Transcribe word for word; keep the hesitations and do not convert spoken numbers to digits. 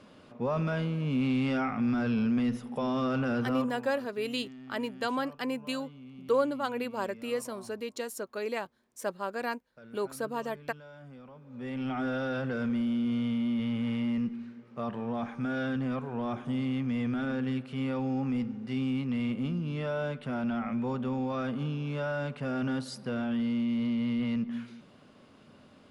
आणि नगर हवेली आनी दमन आनी दीव दोन वांगडी भारतीय संसदेच्या सकयल्या सभाघरांत लोकसभा धाडटा. الرحمن الرحيم مالك يوم الدين إياك نعبد وإياك نستعين